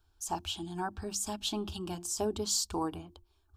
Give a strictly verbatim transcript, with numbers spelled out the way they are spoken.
perception, and our perception can get so distorted